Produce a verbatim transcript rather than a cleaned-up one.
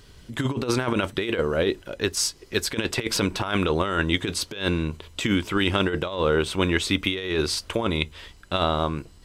Google doesn't have enough data, right? It's it's going to take some time to learn. You could spend two, three hundred dollars when your C P A is twenty. Um,